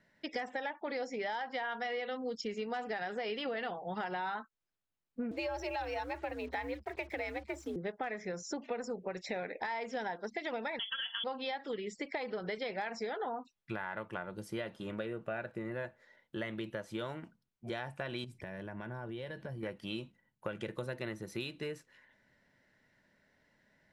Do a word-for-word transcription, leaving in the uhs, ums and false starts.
Picaste la curiosidad, ya me dieron muchísimas ganas de ir y bueno, ojalá Dios y la vida me permitan ir porque créeme que sí, me pareció súper, súper chévere. Adicional, pues que yo me imagino tengo guía turística y dónde llegar, ¿sí o no? Claro, claro que sí. Aquí en Valledupar tiene la, la invitación ya está lista, de las manos abiertas y aquí cualquier cosa que necesites.